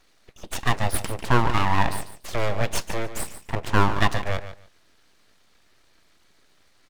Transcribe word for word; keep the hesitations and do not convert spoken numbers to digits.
Each other's control errors through which groups control other groups.